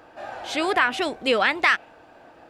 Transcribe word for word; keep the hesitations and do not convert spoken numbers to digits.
十五打数六安打。